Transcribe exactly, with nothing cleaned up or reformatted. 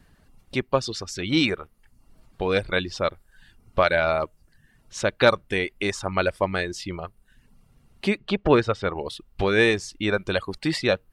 qué pasos a seguir podés realizar para sacarte esa mala fama de encima. ¿Qué, qué podés hacer vos? ¿Podés ir ante la justicia?